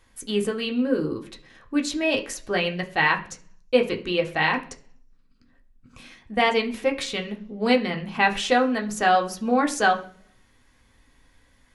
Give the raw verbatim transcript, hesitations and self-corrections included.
It's easily moved, which may explain the fact, if it be a fact, that in fiction women have shown themselves more self